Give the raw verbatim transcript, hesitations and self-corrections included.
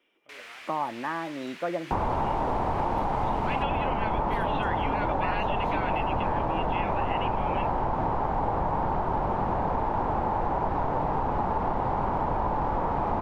ก่อนหน้านี้ก็ยัง